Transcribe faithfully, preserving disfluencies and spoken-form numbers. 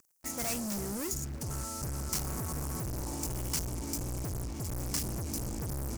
that I use.